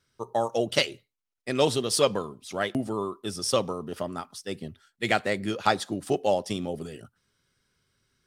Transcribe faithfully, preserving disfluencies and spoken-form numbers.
are okay. And those are the suburbs, right? Hoover is a suburb, if I'm not mistaken. They got that good high school football team over there.